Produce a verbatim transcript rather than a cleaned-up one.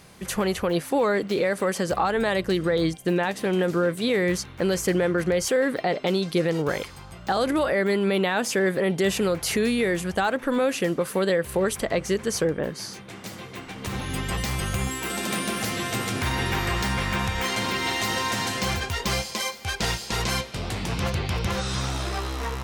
twenty twenty-four, the Air Force has automatically raised the maximum number of years enlisted members may serve at any given rank. Eligible airmen may now serve an additional two years without a promotion before they are forced to exit the service.